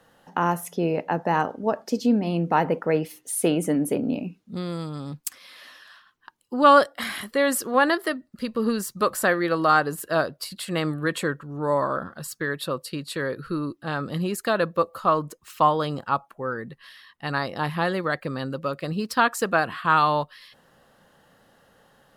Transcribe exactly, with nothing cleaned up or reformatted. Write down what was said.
ask you about what did you mean by the grief seasons in you? Mm. Well, there's one of the people whose books I read a lot is a teacher named Richard Rohr, a spiritual teacher who, um, and he's got a book called Falling Upward. And I, I highly recommend the book. And he talks about how